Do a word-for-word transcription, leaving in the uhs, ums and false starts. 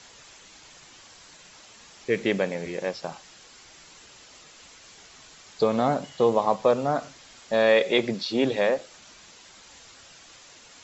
City बनी हुई है ऐसा। तो ना तो वहां पर ना एक झील है,